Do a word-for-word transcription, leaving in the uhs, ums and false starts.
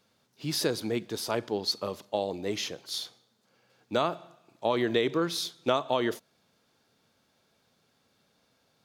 He says, make disciples of all nations. Not all your neighbors, not all your